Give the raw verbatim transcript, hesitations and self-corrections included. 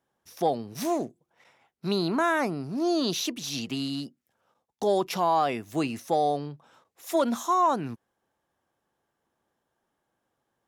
豐富未滿二十二里，高采為風，歡看。